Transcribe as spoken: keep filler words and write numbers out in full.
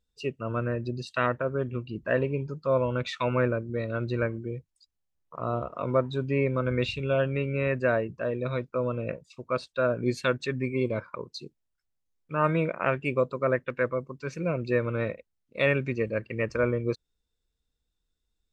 উচিত না। মানে যদি স্টার্ট আপে ঢুকি তাইলে কিন্তু তো আর অনেক সময় লাগবে, এনার্জি লাগবে। আহ, আবার যদি মানে মেশিন লার্নিং এ যাই তাইলে হয়তো মানে ফোকাসটা রিসার্চের দিকেই রাখা উচিত। না আমি আর কি গতকাল একটা পেপার পড়তেছিলাম যে মানে এনএলপি, যেটা আর কি ন্যাচারাল ল্যাঙ্গুয়েজ